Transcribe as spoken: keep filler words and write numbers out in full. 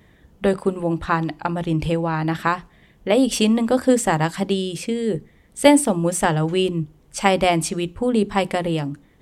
โดยคุณวงศ์พันธ์อมรินทร์เทวานะคะและอีกชิ้นหนึ่งก็คือสารคดีชื่อเส้นสมมุติสารวินชายแดนชีวิตผู้ลี้ภัยกะเหรี่ยง